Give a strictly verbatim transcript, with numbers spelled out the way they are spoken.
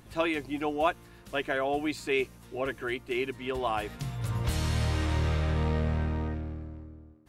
tell you, you know what? Like I always say, what a great day to be alive.